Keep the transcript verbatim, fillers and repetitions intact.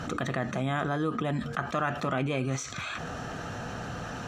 untuk kata-katanya, lalu kalian atur-atur aja ya guys.